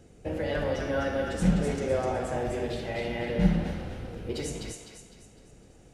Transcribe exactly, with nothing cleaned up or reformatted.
And for animals, you know, like just two weeks ago I decided to be a vegetarian, and it just, it just